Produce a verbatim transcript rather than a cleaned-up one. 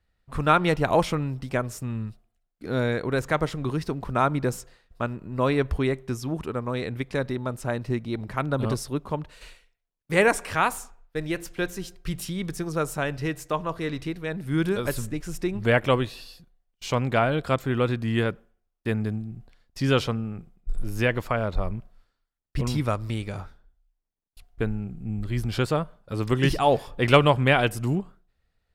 Konami hat ja auch schon die ganzen, äh, oder es gab ja schon Gerüchte um Konami, dass man neue Projekte sucht oder neue Entwickler, denen man Silent Hill geben kann, damit ja. es zurückkommt. Wäre das krass, wenn jetzt plötzlich P T bzw. Silent Hills doch noch Realität werden würde das als nächstes Ding? Wäre, glaube ich, schon geil, gerade für die Leute, die den, den Teaser schon sehr gefeiert haben. P T Und war mega. Ich bin ein Riesenschisser. Also wirklich. Ich auch. Ich glaube noch mehr als du.